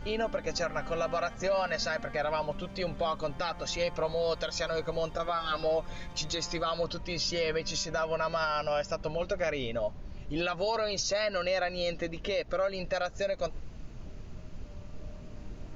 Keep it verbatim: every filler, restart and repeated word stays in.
perché c'era una collaborazione, sai, perché eravamo tutti un po' a contatto, sia i promoter sia noi che montavamo, ci gestivamo tutti insieme, ci si dava una mano, è stato molto carino. Il lavoro in sé non era niente di che, però l'interazione con